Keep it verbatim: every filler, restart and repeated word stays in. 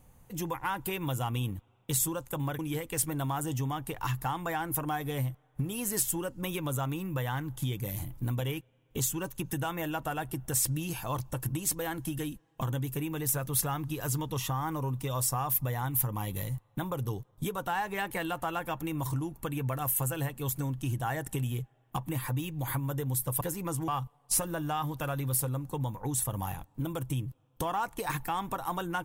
जुमा के मज़ामीन। इस सूरत का मर्कज़ यह है कि इसमें नमाज जुमा के अहकाम बयान फरमाए गए हैं। नीज़ इस सूरत में ये मज़ामीन बयान किए गए हैं। नंबर एक, इस सूरत की इब्तिदा में अल्लाह ताला की तस्बीह और तकदीस बयान की गई और नबी करीम अलैहिस्सलाम की अज़मत व शान और उनके औसाफ बयान फरमाए गए। नंबर दो, ये बताया गया कि अल्लाह ताला का अपनी मखलूक पर यह बड़ा फजल है कि उसने उनकी हिदायत के लिए अपने हबीब मोहम्मद मुस्तफ़ा कज़ी मज़मूआ सल्लल्लाहु अलैहि वसल्लम को मबऊस फरमाया। नंबर तीन, तौरात के अहकाम पर अमल न